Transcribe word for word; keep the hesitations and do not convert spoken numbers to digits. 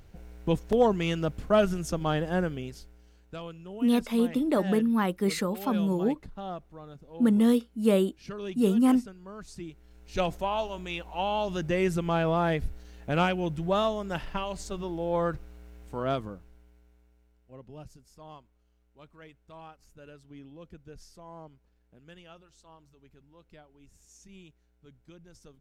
before me in the presence of mine enemies. Nghe thấy tiếng động bên ngoài cửa sổ phòng ngủ. Mình ơi, dậy, dậy nhanh. Shall follow me all the days of my life, and I will dwell in the house of the Lord forever. What a blessed psalm. What great thoughts that as we look at this psalm and many other psalms that we could look at, we see the goodness of